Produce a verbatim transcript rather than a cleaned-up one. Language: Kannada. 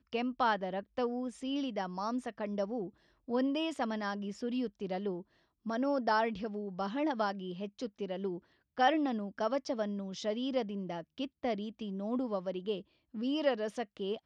ಕೆಂಪಾದ ರಕ್ತವೂ ಸೀಳಿದ ಮಾಂಸಖಂಡವೂ ಒಂದೇ ಸಮನಾಗಿ ಸುರಿಯುತ್ತಿರಲು ಮನೋದಾರ್ಢ್ಯವೂ ಬಹಳವಾಗಿ ಹೆಚ್ಚುತ್ತಿರಲು ಕರ್ಣನು ಕವಚವನ್ನು ಶರೀರದಿಂದ ಕಿತ್ತ ರೀತಿ ನೋಡುವವರಿಗೆ ವೀರರಸಕ್ಕೆ